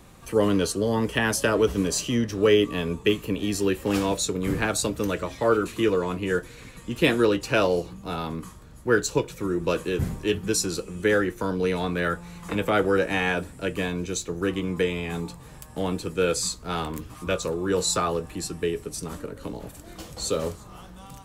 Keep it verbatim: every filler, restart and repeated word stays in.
throwing this long cast out with him, this huge weight, and bait can easily fling off. So when you have something like a harder peeler on here, you can't really tell um, where it's hooked through, but it, it this is very firmly on there. And if I were to add, again, just a rigging band onto this, um, that's a real solid piece of bait that's not going to come off. So